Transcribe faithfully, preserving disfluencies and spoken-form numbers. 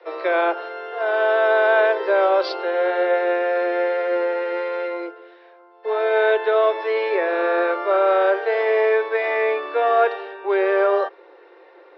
and our stay. Word of the ever-living God will